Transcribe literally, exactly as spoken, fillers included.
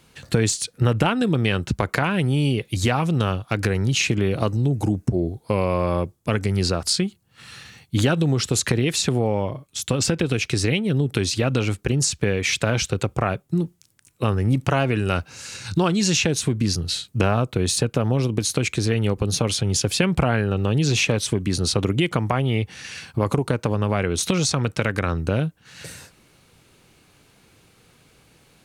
То есть на данный момент пока они явно ограничили одну группу э, организаций. Я думаю, что, скорее всего, с, с этой точки зрения, ну, то есть я даже, в принципе, считаю, что это правильно. Ну, ладно, неправильно. Но они защищают свой бизнес, да, то есть это, может быть, с точки зрения open source не совсем правильно, но они защищают свой бизнес, а другие компании вокруг этого навариваются. То же самое Terragrant, да.